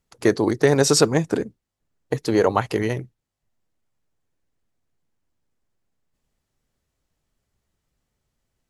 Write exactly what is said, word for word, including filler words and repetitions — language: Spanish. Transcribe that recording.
que tuviste en ese semestre estuvieron más que bien.